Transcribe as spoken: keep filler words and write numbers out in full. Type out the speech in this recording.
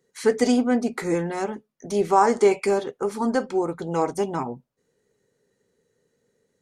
vertrieben die Kölner die Waldecker von der Burg Nordenau.